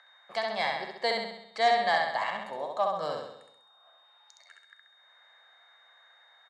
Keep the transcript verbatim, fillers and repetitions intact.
căn nhà đức tin trên nền tảng của con người.